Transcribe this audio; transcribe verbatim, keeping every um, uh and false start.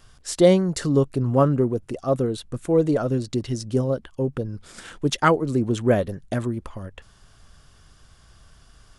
staying to look and wonder with the others before the others did his gillet open, which outwardly was red in every part.